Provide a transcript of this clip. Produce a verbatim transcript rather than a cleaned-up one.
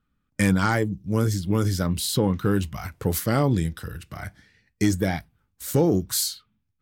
And I one of these one of these I'm so encouraged by, profoundly encouraged by, is that folks